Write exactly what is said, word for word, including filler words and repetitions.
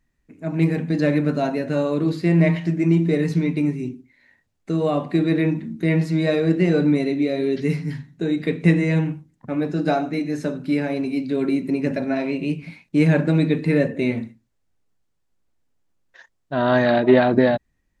अपने घर पे जाके बता दिया था, और उससे नेक्स्ट दिन ही पेरेंट्स मीटिंग थी। तो आपके पेरेंट पेरेंट्स भी आए हुए थे और मेरे भी आए हुए थे। तो इकट्ठे थे हम। हमें तो जानते ही थे सबकी, हाँ इनकी जोड़ी इतनी खतरनाक है कि ये हरदम इकट्ठे रहते हैं। हाँ यार, याद है यार।